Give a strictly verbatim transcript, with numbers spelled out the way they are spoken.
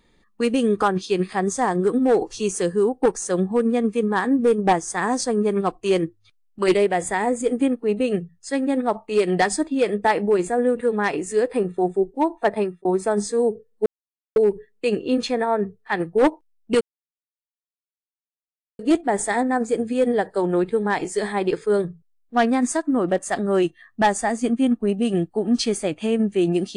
Quý Bình còn khiến khán giả ngưỡng mộ khi sở hữu cuộc sống hôn nhân viên mãn bên bà xã doanh nhân Ngọc Tiền. Mới đây, bà xã diễn viên Quý Bình, doanh nhân Ngọc Tiền đã xuất hiện tại buổi giao lưu thương mại giữa thành phố Phú Quốc và thành phố Jeonju, tỉnh Incheon, Hàn Quốc. Được biết, bà xã nam diễn viên là cầu nối thương mại giữa hai địa phương. Ngoài nhan sắc nổi bật rạng ngời, bà xã diễn viên Quý Bình cũng chia sẻ thêm về những